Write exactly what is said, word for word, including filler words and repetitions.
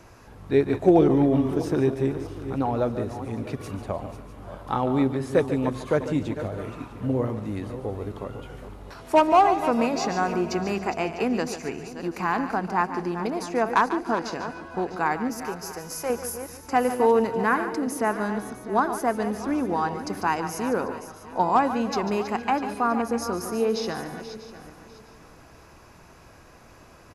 the, the cold room facility and all of this in Kitson Town. And we'll be setting up strategically more of these over the country. For more information on the Jamaica egg industry, you can contact the Ministry of Agriculture, Hope Gardens, Kingston six, telephone nine two seven, one seven three one to five zero, or the Jamaica Egg Farmers Association.